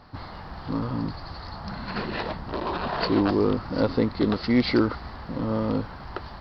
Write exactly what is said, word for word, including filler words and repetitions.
Um, so uh, I think in the future, uh,